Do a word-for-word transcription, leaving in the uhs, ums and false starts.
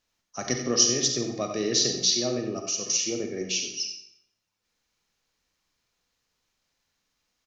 Aquest procés té un paper essencial en l'absorció de greixos.